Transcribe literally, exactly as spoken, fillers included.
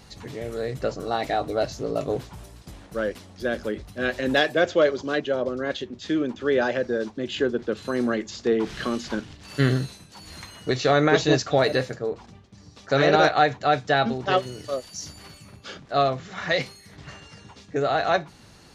presumably doesn't lag out the rest of the level. Right, exactly. Uh, and that that's why it was my job on Ratchet and two and three. I had to make sure that the frame rate stayed constant. Mm-hmm. Which I imagine Which is quite difficult. I mean, I, I, I've, I've dabbled in... Oh, right. Because I've